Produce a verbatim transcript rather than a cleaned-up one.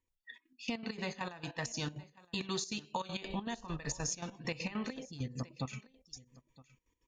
Henry deja la habitación y Lucy oye una conversación de Henry y el doctor.